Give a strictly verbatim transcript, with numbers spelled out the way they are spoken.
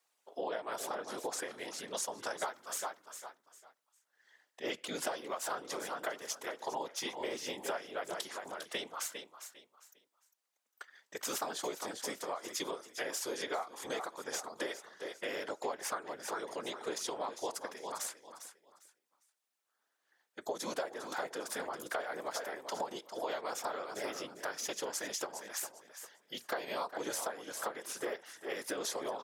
大山さんじゅうご世名人の存在があります。で、永久在位はさんじゅうよんかいでして、このうち名人在位がにき含まれています。で、通算勝率については一部、えー、数字が不明確ですので、えー、ろくわりさんりんの横にクエスチョンマークをつけています。ごじゅうだいでのタイトル戦はにかいありまして、ともに大山康晴名人に対して挑戦したものです。いっかいめはごじゅっさいいっかげつで、えー、ゼロしょうよんは